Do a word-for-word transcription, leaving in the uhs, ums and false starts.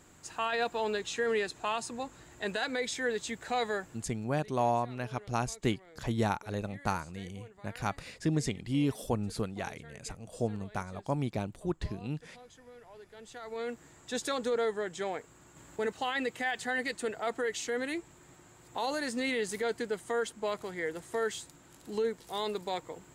as high up on the extremity as possible and that makes sure that you cover สิ่งแวดล้อมนะครับพลาสติกขยะอะไรต่างๆนี้นะครับซึ่งเป็นสิ่งที่คนส่วนใหญ่เนี่ยสังคมต่างๆแล้วก็มีการพูดถึง gunshot wound just don't do it over a joint when applying the cat tourniquet to an upper extremity all that is needed is to go through the first buckle here the first loop on the buckle